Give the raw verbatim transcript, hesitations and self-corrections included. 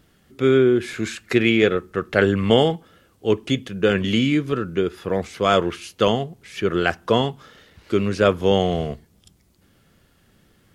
Je peux souscrire totalement au titre d'un livre de François Roustan sur Lacan que nous avons